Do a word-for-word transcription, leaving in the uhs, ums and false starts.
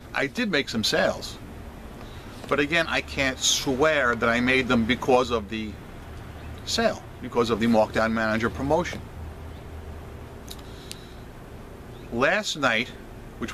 I did make some sales. But again, I can't swear that I made them because of the sale, because of the markdown manager promotion. Last night,